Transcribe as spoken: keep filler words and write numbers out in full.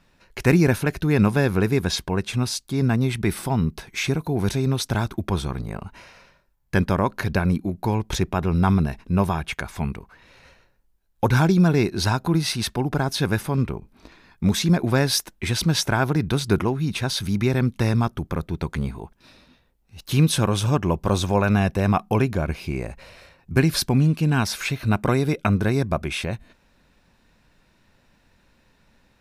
který reflektuje nové vlivy ve společnosti, na něž by fond širokou veřejnost rád upozornil. Tento rok daný úkol připadl na mne, nováčka fondu. Odhalíme-li zákulisí spolupráce ve fondu, musíme uvést, že jsme strávili dost dlouhý čas výběrem tématu pro tuto knihu. Tím, co rozhodlo pro zvolené téma oligarchie, byly vzpomínky nás všech na projevy Andreje Babiše,